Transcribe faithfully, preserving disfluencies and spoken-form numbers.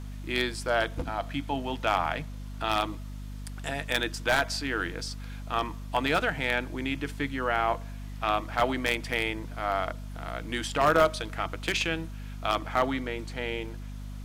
is that uh, people will die, um, and, and it's that serious. Um, on the other hand, we need to figure out um, how we maintain uh, uh, new startups and competition, um, how we maintain